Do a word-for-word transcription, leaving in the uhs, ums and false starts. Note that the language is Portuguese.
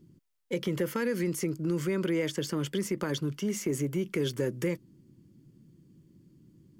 É quinta-feira, vinte e cinco de novembro, e estas são as principais notícias e dicas da D E C.